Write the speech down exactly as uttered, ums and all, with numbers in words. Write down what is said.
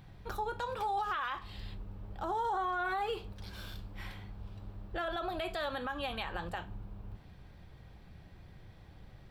เขาก็ต้องโทรหาโอ้ยแล้วแล้วมึงได้เจอมันบ้างยังเนี่ยหลังจาก